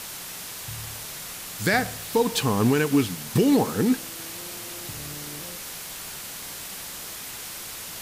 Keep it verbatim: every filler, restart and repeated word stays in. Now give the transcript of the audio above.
That photon, when it was born,